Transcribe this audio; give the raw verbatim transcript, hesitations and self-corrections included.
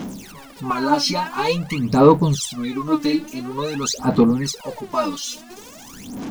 Malasia ha intentado construir un hotel en uno de los atolones ocupados.